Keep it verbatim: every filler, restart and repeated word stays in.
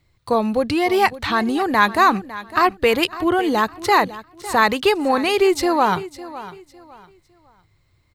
Cambodia ᱨᱮᱭᱟᱜ ᱛᱷᱟᱹᱱᱤᱭᱚ ᱱᱟᱜᱟᱢ ᱟᱨ ᱯᱮᱨᱮᱡ ᱯᱩᱨᱩᱱ ᱞᱟᱠᱪᱟᱨ ᱥᱟᱹᱨᱤᱜᱮ ᱢᱚᱱᱮᱭ ᱨᱤᱡᱷᱟᱹᱣᱟ ᱾